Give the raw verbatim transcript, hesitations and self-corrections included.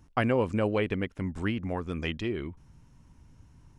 I know of no way to make them breed more than they do.